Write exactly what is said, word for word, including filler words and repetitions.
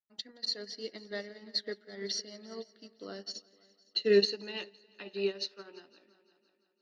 long-term associate and veteran scriptwriter Samuel Peeples to submit ideas for another.